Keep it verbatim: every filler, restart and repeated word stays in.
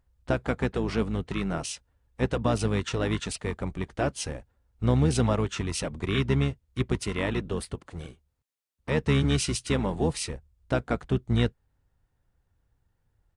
так как это уже внутри нас, это базовая человеческая комплектация, но мы заморочились апгрейдами и потеряли доступ к ней. Это и не система вовсе, так как тут нет